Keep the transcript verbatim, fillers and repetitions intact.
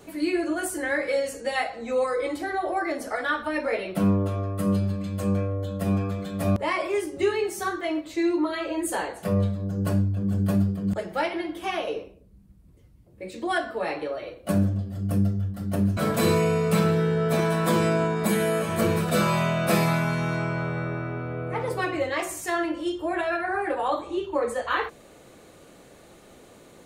For you, the listener, is that your internal organs are not vibrating. That is doing something to my insides. Like vitamin K. Makes your blood coagulate. That just might be the nicest sounding E chord I've ever heard of all the E chords that I've